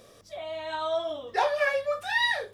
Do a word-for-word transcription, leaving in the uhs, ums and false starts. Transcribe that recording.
เชลยังไงมูจี้